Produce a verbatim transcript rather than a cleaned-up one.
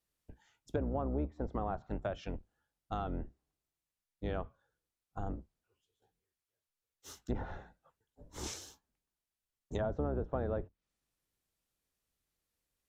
It's been one week since my last confession. Um, you know, um, yeah, yeah. Sometimes it's funny. Like,